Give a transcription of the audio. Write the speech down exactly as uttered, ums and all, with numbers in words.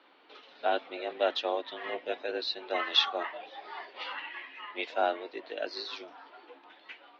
بعد میگم بچه هاتون رو بفرستین دانشگاه. میفرمودید عزیز جون.